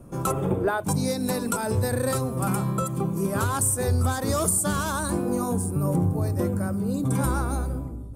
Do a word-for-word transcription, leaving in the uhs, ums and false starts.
La tiene el mal de reuma y hace varios años no puede caminar.